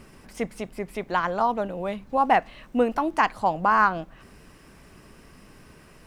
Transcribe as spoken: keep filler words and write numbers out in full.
สิบสิบสิบสิบล้านรอบแล้วหนูเว้ยว่าแบบมึงต้องจัดของบ้าง